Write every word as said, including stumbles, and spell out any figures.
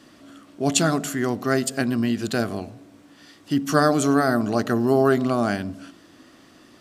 Watch out for your great enemy, the devil. He prowls around like a roaring lion,